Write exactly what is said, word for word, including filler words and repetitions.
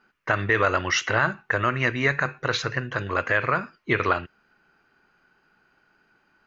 També va demostrar que no n'hi havia cap precedent d'Anglaterra, Irlanda.